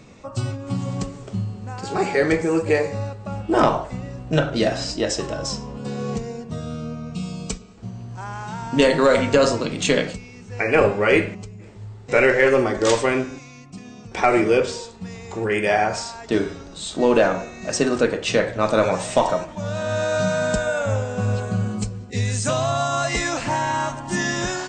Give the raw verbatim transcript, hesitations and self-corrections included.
Does my hair make me look gay? No. No. Yes. Yes, it does. Yeah, you're right. He does look like a chick. I know, right? Better hair than my girlfriend. Pouty lips. Great ass. Dude, slow down. I said he looked like a chick, not that I want to fuck him.